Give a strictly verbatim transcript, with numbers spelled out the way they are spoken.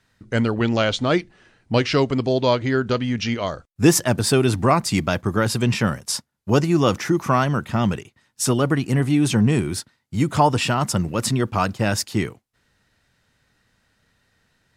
and their win last night. Mike Schopp and the Bulldog here, W G R. This episode is brought to you by Progressive Insurance. Whether you love true crime or comedy, celebrity interviews or news, you call the shots on what's in your podcast queue.